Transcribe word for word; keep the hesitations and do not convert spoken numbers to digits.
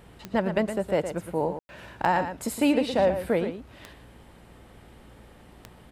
she'd never been to the theatre before, um, to see the show free.